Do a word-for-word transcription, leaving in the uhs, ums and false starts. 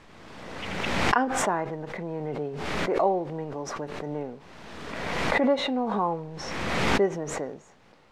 Outside in the community, the old mingles with the new. Traditional homes, businesses,